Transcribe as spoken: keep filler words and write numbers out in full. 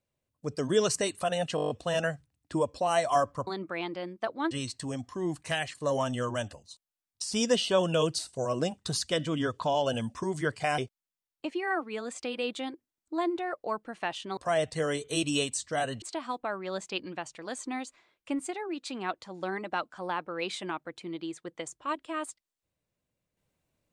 with the Real Estate Financial Planner to apply our proposals Brandon that wants to improve cash flow on your rentals. See the show notes for a link to schedule your call and improve your cash. If you're a real estate agent, lender, or professional, proprietary eighty-eight strategies to help our real estate investor listeners, consider reaching out to learn about collaboration opportunities with this podcast